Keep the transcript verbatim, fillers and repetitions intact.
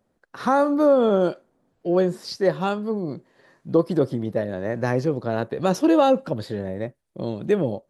半分応援して、半分ドキドキみたいなね、大丈夫かなって。まあ、それはあるかもしれないね。うん。でも、